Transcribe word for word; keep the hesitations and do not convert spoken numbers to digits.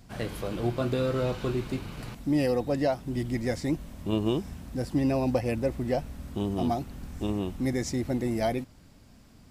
Even open door politik. Mi Europa ja di Girja Singh. Mhm. Das mi na een beheerder voor ja. Amang. Mhm. Mi de si van de jaren.